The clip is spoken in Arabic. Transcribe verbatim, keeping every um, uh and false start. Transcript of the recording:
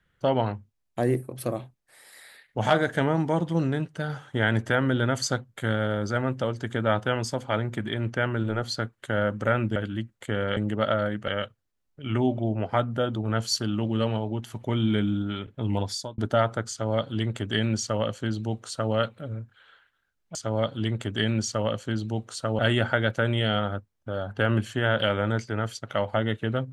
طبعا. عليك بصراحة. وحاجة كمان برضو ان انت يعني تعمل لنفسك، آه، زي ما انت قلت كده، هتعمل صفحة على لينكد ان، تعمل لنفسك آه، براند ليك، آه، إنج بقى يبقى لوجو محدد، ونفس اللوجو ده موجود في كل ال- المنصات بتاعتك، سواء لينكد ان، سواء فيسبوك، سواء آه، سواء لينكد ان، سواء فيسبوك، سواء اي حاجة تانية هت- هتعمل فيها اعلانات لنفسك او حاجة كده.